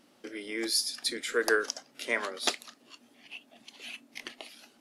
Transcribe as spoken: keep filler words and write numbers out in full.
to be used to trigger cameras.